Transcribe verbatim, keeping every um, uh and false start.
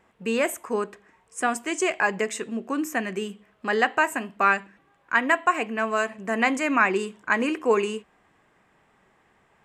B S Khot, संस्थेचे अध्यक्ष मुकुंद सनदी, मल्लप्पा संकपाळ, अण्णप्पा हेग्नवर, धनंजय माळी, अनिल कोळी,